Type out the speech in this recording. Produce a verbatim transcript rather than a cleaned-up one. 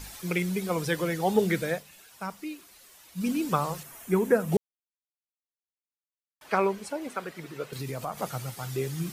merinding kalau misalnya gue lagi ngomong gitu ya. Tapi minimal ya udah gue kalau misalnya sampai tiba-tiba terjadi apa-apa karena pandemi